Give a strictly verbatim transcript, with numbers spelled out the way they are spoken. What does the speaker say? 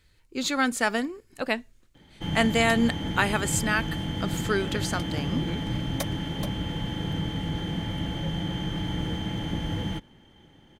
Usually around seven. Okay. And then I have a snack of fruit or something. Mm-hmm.